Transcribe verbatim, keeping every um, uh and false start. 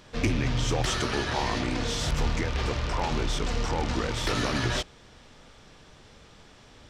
Inexhaustible armies forget the promise of progress and understanding.